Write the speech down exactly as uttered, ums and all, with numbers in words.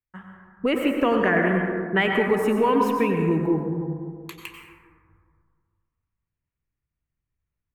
wey fit turn garri, na Ikogosi warm spring you go go.